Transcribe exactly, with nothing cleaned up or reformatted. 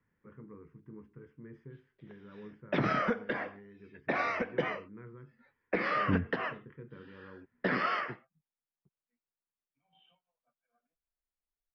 por ejemplo, los últimos tres meses de la bolsa de, yo que sé, de el Nasdaq, la estrategia te habría dado